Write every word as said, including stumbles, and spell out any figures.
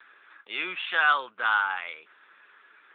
You shall die.